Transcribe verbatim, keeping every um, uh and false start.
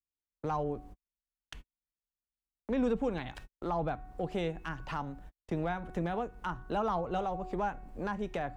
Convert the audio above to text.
เราไม่รู้จะพูดไงอ่ะเราแบบโอเคอ่ะทำถึงแม้ถึงแม้ว่าอ่ะแล้วเราแล้วเราก็คิดว่าหน้าที่แก